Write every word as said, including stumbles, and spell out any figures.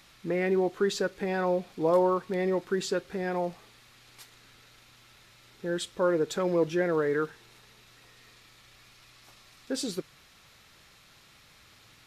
manual preset panel, lower manual preset panel. Here's part of the tone wheel generator. This is the